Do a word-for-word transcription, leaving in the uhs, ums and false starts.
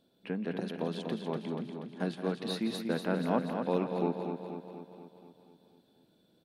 trend that has positive volume has vertices that are not all co